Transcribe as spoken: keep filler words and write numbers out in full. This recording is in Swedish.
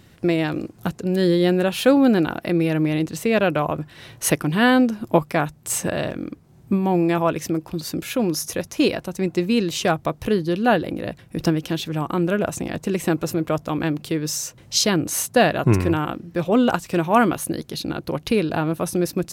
med att de nya generationerna är mer och mer intresserade av second hand och att eh, många har liksom en konsumtionströtthet. Att vi inte vill köpa prylar längre utan vi kanske vill ha andra lösningar. Till exempel som vi pratade om M Qs tjänster. Att, mm. kunna, behålla, att kunna ha de här sneakersna ett år till även fast de är smutsiga